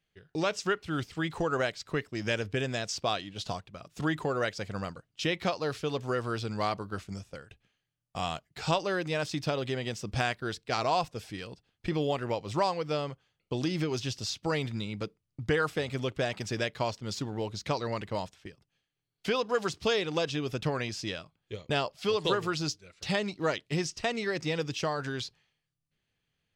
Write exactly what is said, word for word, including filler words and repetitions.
here. Let's rip through three quarterbacks quickly that have been in that spot you just talked about. Three quarterbacks I can remember. Jay Cutler, Phillip Rivers, and Robert Griffin the third. Uh, Cutler in the N F C title game against the Packers got off the field. People wondered what was wrong with him. Believe it was just a sprained knee, but Bear fan could look back and say that cost him a Super Bowl because Cutler wanted to come off the field. Phillip Rivers played allegedly with a torn A C L. Yeah. Now, Phillip well, Rivers is ten right. His tenure at the end of the Chargers